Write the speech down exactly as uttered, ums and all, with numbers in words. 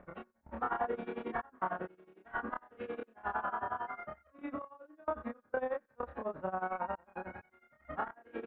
Marina, Marina, Marina, ti voglio più presto sposare. Marina,